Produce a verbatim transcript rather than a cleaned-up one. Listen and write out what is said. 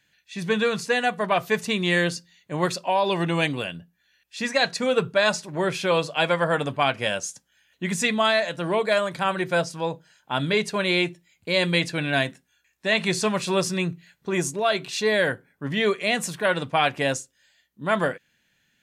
She's been doing stand-up for about fifteen years and works all over New England. She's got two of the best, worst shows I've ever heard on the podcast. You can see Maya at the Rogue Island Comedy Festival on May twenty-eighth and May twenty-ninth. Thank you so much for listening. Please like, share, review, and subscribe to the podcast. Remember,